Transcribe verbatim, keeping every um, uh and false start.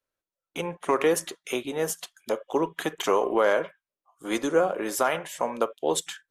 In protest against the Kurukshetra war, Vidura resigned from the post